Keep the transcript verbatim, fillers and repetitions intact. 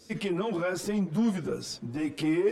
E que não restem dúvidas de que